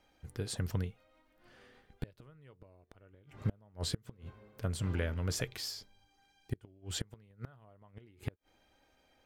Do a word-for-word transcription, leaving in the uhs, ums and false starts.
symfoni. Beethoven jobbet parallelt med en annen symfoni, den som ble nummer seks. De to symfoniene har mange likheter.